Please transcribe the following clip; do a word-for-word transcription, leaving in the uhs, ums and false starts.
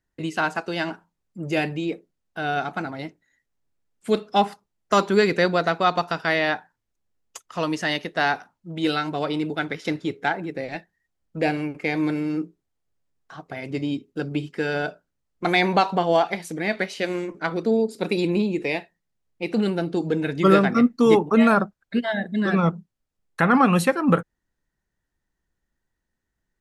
Jadi salah satu yang jadi uh, apa namanya food of thought juga gitu ya buat aku, apakah kayak kalau misalnya kita bilang bahwa ini bukan passion kita gitu ya, dan kayak men apa ya jadi lebih ke menembak bahwa eh sebenarnya passion aku tuh seperti ini gitu ya, itu belum tentu benar juga belum kan tentu ya? benar benar benar benar karena manusia kan ber